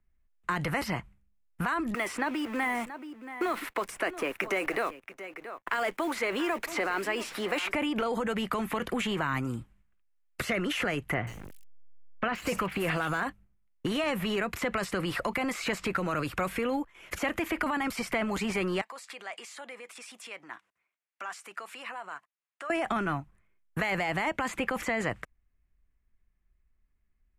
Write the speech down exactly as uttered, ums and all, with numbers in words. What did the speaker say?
A dveře vám dnes nabídne, no v podstatě kde kdo. Ale pouze výrobce vám zajistí veškerý dlouhodobý komfort užívání. Přemýšlejte. Plastikov Jihlava je výrobce plastových oken z šestikomorových profilů v certifikovaném systému řízení jakosti dle I S O devět tisíc jedna. Plastikov Jihlava. To je ono. w w w tečka plastikov tečka cé zet